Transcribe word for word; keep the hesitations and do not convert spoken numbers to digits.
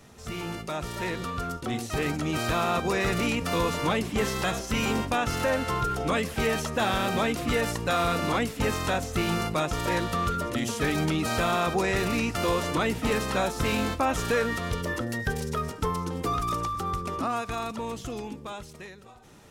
Sin pastel, dicen mis abuelitos, no hay fiesta sin pastel. No hay fiesta, no hay fiesta, no hay fiesta sin pastel. Dicen mis abuelitos, no hay fiesta sin pastel. Hagamos un pastel.